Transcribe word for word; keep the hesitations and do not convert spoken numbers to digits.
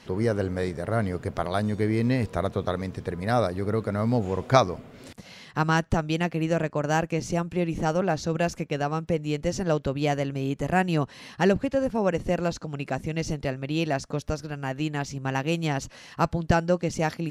autovía del Mediterráneo, que para el año que viene estará totalmente terminada. Yo creo que nos hemos volcado. Amat también ha querido recordar que se han priorizado las obras que quedaban pendientes en la autovía del Mediterráneo, al objeto de favorecer las comunicaciones entre Almería y las costas granadinas y malagueñas, apuntando que se ha agilizado